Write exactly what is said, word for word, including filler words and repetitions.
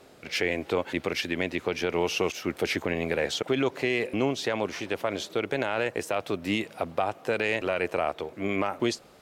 per cento di procedimenti di codice rosso sul fascicolo in ingresso. Quello che non siamo riusciti a fare nel settore penale è stato di abbattere l'arretrato, ma questo